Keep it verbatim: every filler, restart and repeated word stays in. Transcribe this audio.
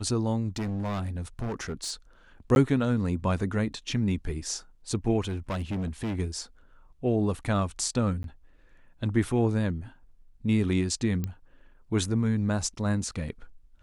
was a long dim line of portraits, broken only by the great chimney-piece, supported by human figures, all of carved stone, and before them, nearly as dim, was the moon-masked landscape,